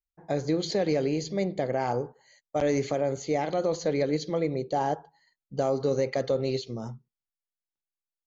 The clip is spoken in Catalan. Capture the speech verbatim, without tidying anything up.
Es diu serialisme integral per a diferenciar-la del serialisme limitat del dodecatonisme.